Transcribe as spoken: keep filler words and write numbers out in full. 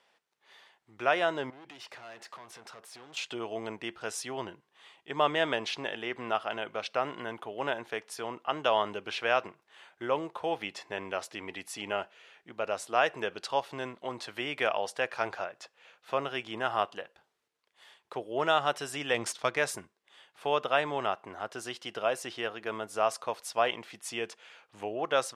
Bleierne Müdigkeit, Konzentrationsstörungen, Depressionen. Immer mehr Menschen erleben nach einer überstandenen Corona-Infektion andauernde Beschwerden. Long-Covid nennen das die Mediziner. Über das Leiden der Betroffenen und Wege aus der Krankheit. Von Regine Hartleb. Corona hatte sie längst vergessen. Vor drei Monaten hatte sich die dreißigjährige mit SARS-CoV zwei infiziert. Wo, das